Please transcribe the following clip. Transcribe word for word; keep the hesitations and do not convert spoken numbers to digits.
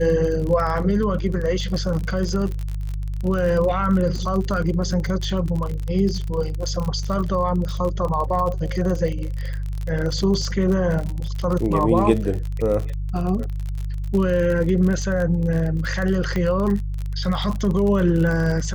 واعمله واجيب العيش مثلا كايزر واعمل الخلطه، اجيب مثلا كاتشب ومايونيز ومثلا مستردة واعمل خلطه مع بعض كده زي صوص كده مختلط مع جميل بعض. جدا. اه اه واجيب مثلا مخلل خيار عشان احطه جوه